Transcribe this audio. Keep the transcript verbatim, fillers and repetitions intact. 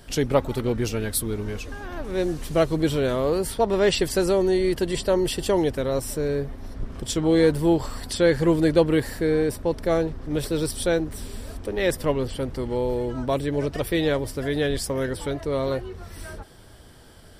Czyli braku tego obieżenia, jak sugerujesz? Nie wiem, czy braku obieżenia. Słabe wejście w sezon i to gdzieś tam się ciągnie teraz. Potrzebuję dwóch, trzech równych, dobrych spotkań. Myślę, że sprzęt to nie jest problem sprzętu, bo bardziej może trafienia, ustawienia niż samego sprzętu, ale